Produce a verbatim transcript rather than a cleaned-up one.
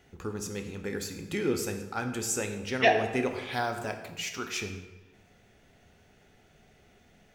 improvements in making them bigger so you can do those things. I'm just saying in general, yeah. like they don't have that constriction